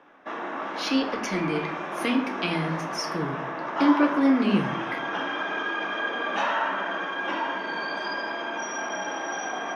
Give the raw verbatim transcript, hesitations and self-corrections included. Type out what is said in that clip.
She attended Saint Anne's School in Brooklyn, New York.